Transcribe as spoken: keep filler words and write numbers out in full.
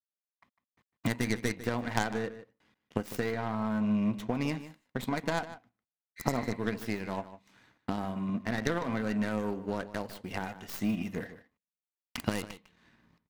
I think if they don't have it, let's say on twentieth or something like that, I don't think we're going to see it at all. Um, and I don't really know what else we have to see either. Like,